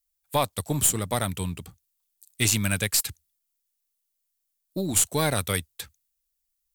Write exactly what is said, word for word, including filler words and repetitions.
Vaata, kumb sulle parem tundub. Esimene tekst. Uus koeratoit.